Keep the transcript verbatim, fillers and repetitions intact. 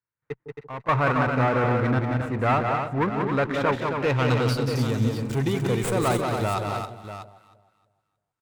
ಅಪಹರಣಕಾರರು ವಿನಂತಿಸಿದ ಒಂದು ಲಕ್ಷ ಒತ್ತೆ ಹಣದ ಸುದ್ದಿಯನ್ನು ದೃಢೀಕರಿಸಲಾಗಿಲ್ಲ.